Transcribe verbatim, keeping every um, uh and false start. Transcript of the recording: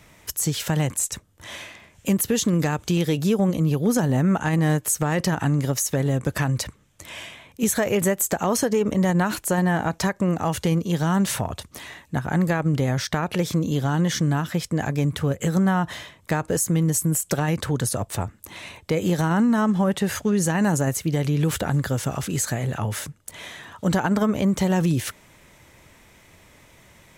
sich verletzt. Inzwischen gab die Regierung in Jerusalem eine zweite Angriffswelle bekannt. Israel setzte außerdem in der Nacht seine Attacken auf den Iran fort. Nach Angaben der staatlichen iranischen Nachrichtenagentur IRNA gab es mindestens drei Todesopfer. Der Iran nahm heute früh seinerseits wieder die Luftangriffe auf Israel auf. Unter anderem in Tel Aviv.